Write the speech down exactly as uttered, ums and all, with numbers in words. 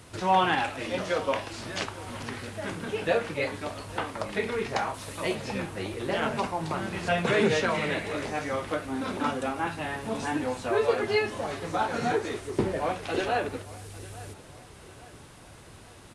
Drawn out. Into a box. Don't forget, figure it out, eighteen p, eleven o'clock on Monday. Same very show on the network. You have your equipment either down that end and your cell phone. Who's the producer? I don't know.